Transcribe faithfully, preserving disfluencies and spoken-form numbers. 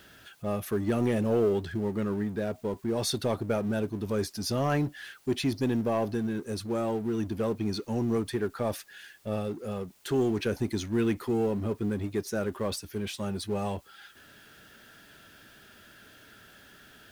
uh, for young and old who are going to read that book. We also talk about medical device design, which he's been involved in as well, really developing his own rotator cuff uh, uh, tool, which I think is really cool. I'm hoping that he gets that across the finish line as well.